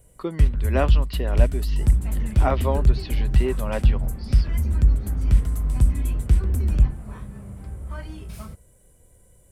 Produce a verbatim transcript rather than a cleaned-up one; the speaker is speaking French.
commune de l'Argentière-la-Bessée, avant de se jeter dans la Durance.